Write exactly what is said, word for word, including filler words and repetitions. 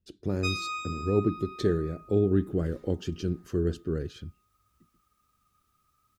Plants and aerobic bacteria all require oxygen for respiration.